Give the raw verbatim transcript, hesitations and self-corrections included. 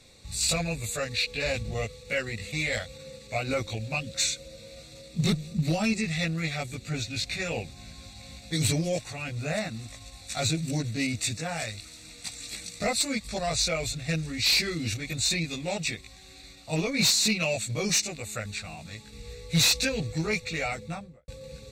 Some of the French dead were buried here by local monks. But why did Henry have the prisoners killed? It was a war crime then, as it would be today. Perhaps if we put ourselves in Henry's shoes, we can see the logic. Although he's seen off most of the French army, he's still greatly outnumbered.